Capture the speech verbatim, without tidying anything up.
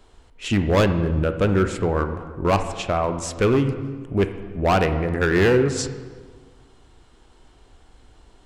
She won in the thunderstorm, Rothschild Spilly, with wadding in her ears.